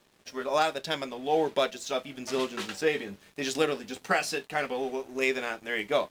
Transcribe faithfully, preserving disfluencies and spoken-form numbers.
a lot of the time on the lower budget stuff, even Zildjian's and Sabian, they just literally just press it, kind of a little lathe on it, and there you go.